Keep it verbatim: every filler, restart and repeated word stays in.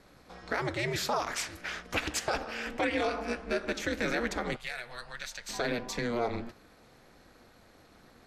Grandma gave me socks. But, uh, but you know, the, the, the truth is, every time we get it, we're, we're just excited to, um,